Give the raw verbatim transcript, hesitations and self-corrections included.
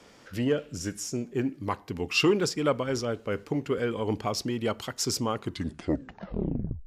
Wir sitzen in Magdeburg. Schön, dass ihr dabei seid bei Punktuell, eurem Pars Media Praxis Marketing.